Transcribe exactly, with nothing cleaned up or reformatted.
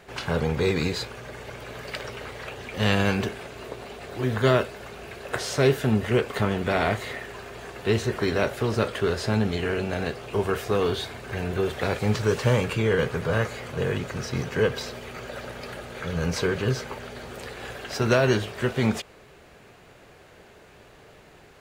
having babies. And we've got a siphon drip coming back. Basically that fills up to a centimeter and then it overflows and goes back into the tank here at the back. There you can see it drips and then surges. So that is dripping through.